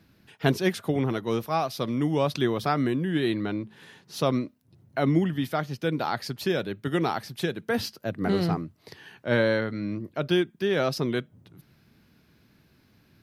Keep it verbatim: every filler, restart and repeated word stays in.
hans ekskone, han er gået fra, som nu også lever sammen med en ny en, men som er muligvis faktisk den, der accepterer det, begynder at acceptere det bedst, at man mm. er sammen. Øhm, og det, det er også sådan lidt